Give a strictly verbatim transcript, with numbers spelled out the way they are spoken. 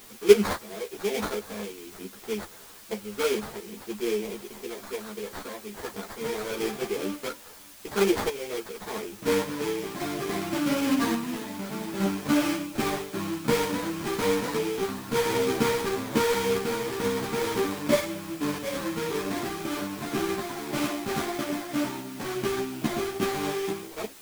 The Blue Sky is also fairly easy because of the relative degree, if you're not sure how to get started, put that in our earlier videos, but it's only a single note at a time.